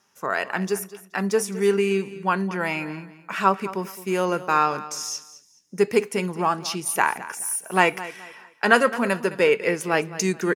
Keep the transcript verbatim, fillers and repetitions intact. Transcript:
for it. I'm just, I'm just really wondering how people feel about depicting raunchy sex. Like, another point of debate is like, do